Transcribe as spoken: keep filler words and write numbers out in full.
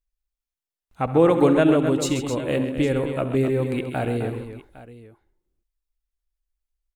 Aboro go ndalo gochiko en piero abiriyo gi ariyo.